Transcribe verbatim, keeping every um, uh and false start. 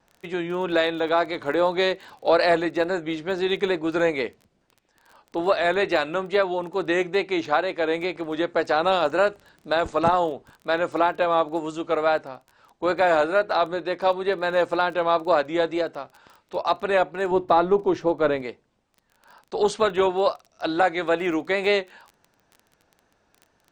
जो यूं लाइन लगा के खड़े होंगे और अहले जन्नत बीच में से निकले गुजरेंगे तो वो अहले जहन्नम जो है वो उनको देख देख के इशारे करेंगे कि मुझे पहचाना हजरत, मैं फ़लाँ हूँ, मैंने फ़लाँ टाइम आपको वज़ू करवाया था। कोई कहे हजरत आपने देखा मुझे, मैंने फ़लाँ टाइम आपको हदिया दिया था। तो अपने अपने वो ताल्लुक़ को शो करेंगे। तो उस पर जो वो अल्लाह के वली रुकेंगे